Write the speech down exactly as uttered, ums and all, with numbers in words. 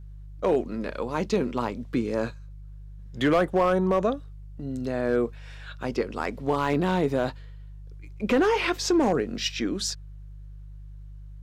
Oh, no, I don't like beer. Do you like wine, Mother? No, I don't like wine either. Can I have some orange juice?